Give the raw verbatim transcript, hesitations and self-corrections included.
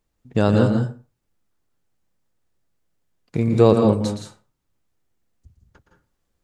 Ja, Ja, ne? ne? Gegen Gegen Dortmund. Dortmund.